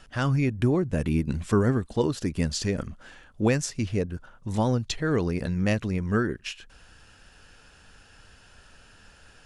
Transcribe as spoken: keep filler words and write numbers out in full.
how he adored that Eden forever closed against him, whence he had voluntarily and madly emerged.